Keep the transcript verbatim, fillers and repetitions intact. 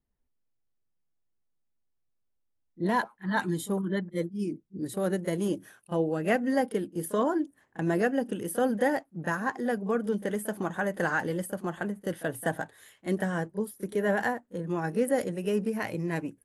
لا لا، مش هو ده الدليل، مش هو ده الدليل. هو جاب لك الايصال، اما جاب لك الايصال ده بعقلك برضو، انت لسه في مرحله العقل، لسه في مرحله الفلسفه. انت هتبص كده بقى المعجزه اللي جاي بيها النبي.